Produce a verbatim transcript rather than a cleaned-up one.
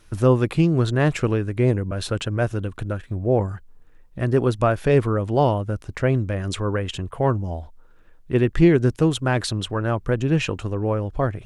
Though the king was naturally the gainer by such a method of conducting war, and it was by favor of law that the train bands were raised in Cornwall, it appeared that those maxims were now prejudicial to the royal party.